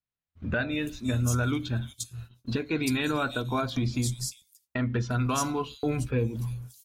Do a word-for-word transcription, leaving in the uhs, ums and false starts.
Daniels ganó la lucha, ya que Dinero atacó a Suicide, empezando ambos un feudo.